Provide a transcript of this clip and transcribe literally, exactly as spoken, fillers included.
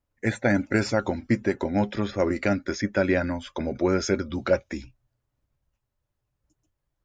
Esta empresa compite con otros fabricantes italianos como puede ser Ducati.